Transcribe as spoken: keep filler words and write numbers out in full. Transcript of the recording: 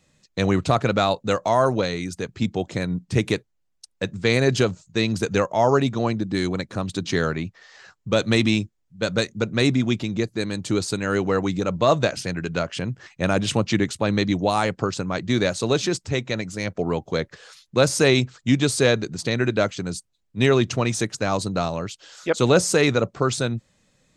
And we were talking about there are ways that people can take it advantage of things that they're already going to do when it comes to charity, but maybe But, but but maybe we can get them into a scenario where we get above that standard deduction. And I just want you to explain maybe why a person might do that. So let's just take an example real quick. Let's say you just said that the standard deduction is nearly twenty-six thousand dollars. Yep. So let's say that a person